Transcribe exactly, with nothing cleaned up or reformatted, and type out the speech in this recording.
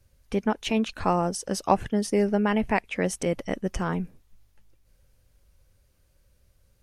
did not change cars as often as the other manufacturers did at the time.